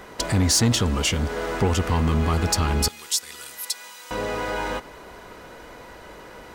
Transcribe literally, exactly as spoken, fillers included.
an essential mission brought upon them by the times in which they lived.